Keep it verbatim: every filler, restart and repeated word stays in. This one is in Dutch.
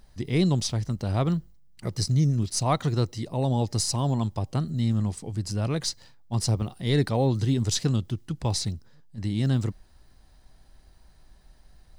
die eigendomsrechten te hebben. Het is niet noodzakelijk dat die allemaal tezamen een patent nemen of, of iets dergelijks, want ze hebben eigenlijk alle drie een verschillende to- toepassing. Die ene